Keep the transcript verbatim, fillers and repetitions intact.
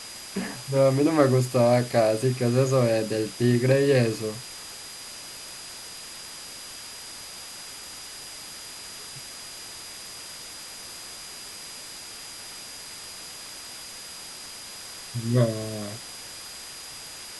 No, a mí no me gustaba casi, ¿qué es eso de- del tigre y eso? No.